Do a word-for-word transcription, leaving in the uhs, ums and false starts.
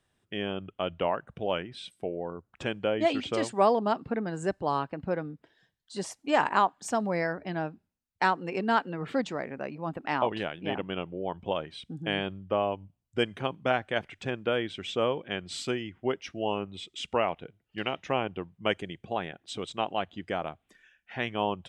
in a dark place for ten days yeah, or so? Yeah, you could just roll them up and put them in a Ziploc and put them just, yeah, out somewhere in a, out in the, not in the refrigerator though. You want them out. Oh yeah, you yeah. need them in a warm place. Mm-hmm. And um, then come back after ten days or so and see which ones sprouted. You're not trying to make any plants, so it's not like you've got to hang on